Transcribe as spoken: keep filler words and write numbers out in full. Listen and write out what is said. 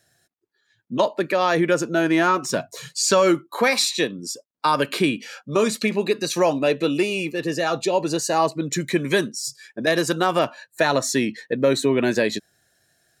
Not the guy who doesn't know the answer. So questions are the key. Most people get this wrong. They believe it is our job as a salesman to convince. And that is another fallacy in most organizations.